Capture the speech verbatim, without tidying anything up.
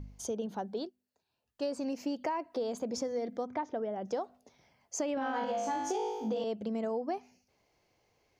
serie infantil, que significa que este episodio del podcast lo voy a dar yo. Soy Eva María Sánchez, de Primero V.